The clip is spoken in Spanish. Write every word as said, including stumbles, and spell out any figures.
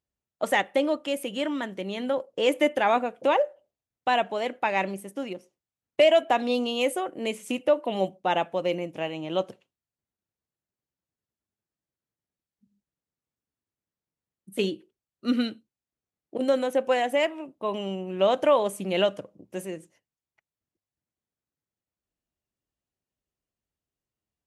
O sea, tengo que seguir manteniendo este trabajo actual para poder pagar mis estudios. Pero también en eso necesito como para poder entrar en el otro. Sí. Ujú. Uno no se puede hacer con lo otro o sin el otro. Entonces,